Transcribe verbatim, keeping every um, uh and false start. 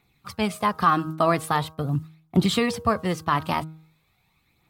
Talkspace.com forward slash boom. And to show your support for this podcast,